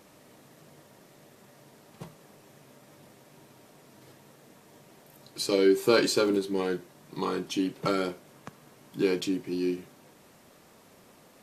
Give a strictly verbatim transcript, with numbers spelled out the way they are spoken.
So thirty-seven is my my G uh yeah G P U.